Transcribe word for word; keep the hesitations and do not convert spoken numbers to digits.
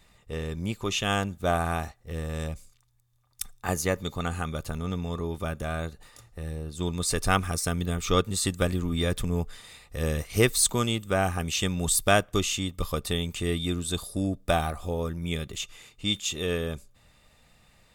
میکشن و اذیت میکنن هموطنان ما رو و در ظلم و ستم هستن. میدونم شاد نیستید ولی رویتون رو حفظ کنید و همیشه مثبت باشید، به خاطر اینکه یه روز خوب به هر حال میادش. هیچ